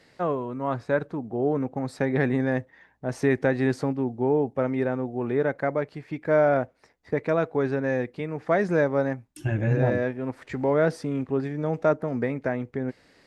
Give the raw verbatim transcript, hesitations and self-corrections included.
Não, não acerta o gol, não consegue ali, né, acertar a direção do gol para mirar no goleiro, acaba que fica, fica aquela coisa, né? Quem não faz, leva, né? É verdade. É, no futebol é assim, inclusive não tá tão bem, tá em pênalti.